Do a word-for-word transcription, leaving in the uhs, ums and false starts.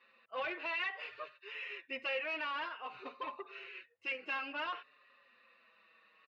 โอ๊ยเพชรดีใจด้วยนะโอ้โหจริงจังปะ